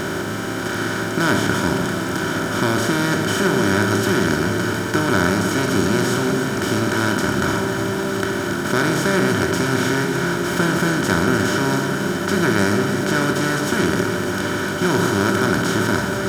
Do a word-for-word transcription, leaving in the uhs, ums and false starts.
那时候，好些税务员和罪人都来接近耶稣，听他讲道。法利赛人和经师纷纷讲论说，这个人交接罪人，又和他们吃饭。